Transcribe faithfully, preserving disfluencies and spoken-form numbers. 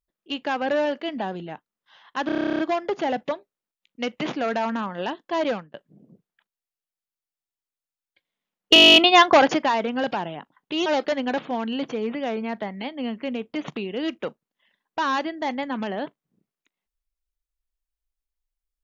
ഈ കവറുകൾക്ക് ഉണ്ടാവില്ല. അതുകൊണ്ട് ചിലപ്പം നെറ്റ് സ്ലോ ഡൗൺ ആവാനുള്ള കാര്യമുണ്ട്. ഇനി ഞാൻ കുറച്ച് കാര്യങ്ങൾ പറയാം. ഇതൊക്കെ നിങ്ങളുടെ ഫോണിൽ ചെയ്ത് കഴിഞ്ഞാൽ തന്നെ നിങ്ങൾക്ക് നെറ്റ് സ്പീഡ് കിട്ടും. അപ്പൊ ആദ്യം തന്നെ നമ്മൾ